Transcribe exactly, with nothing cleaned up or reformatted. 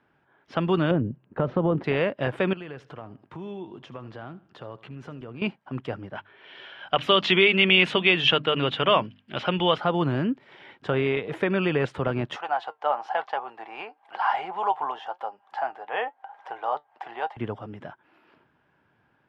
삼 부는 가서번트의 패밀리 레스토랑 부주방장 저 김성경이 함께합니다. 앞서 지배인님이 소개해 주셨던 것처럼 삼 부와 사 부는 저희 패밀리 레스토랑에 출연하셨던 사역자분들이 라이브로 불러주셨던 찬양들을 들려, 들려드리려고 합니다.